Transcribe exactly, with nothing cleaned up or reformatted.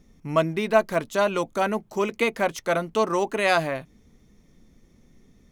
ਮੰਦੀ ਦਾ ਖ਼ਰਚਾ ਲੋਕਾਂ ਨੂੰ ਖੁੱਲ੍ਹ ਕੇ ਖ਼ਰਚ ਕਰਨ ਤੋਂ ਰੋਕ ਰਿਹਾ ਹੈ।